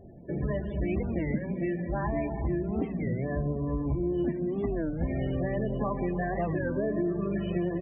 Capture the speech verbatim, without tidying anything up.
Let's pretend it's like two years. And it's talking about a revolution.